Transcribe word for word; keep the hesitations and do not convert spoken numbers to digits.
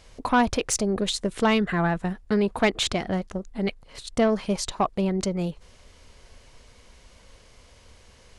Quite extinguished the flame, however, only quenched it a little, and it still hissed hotly underneath.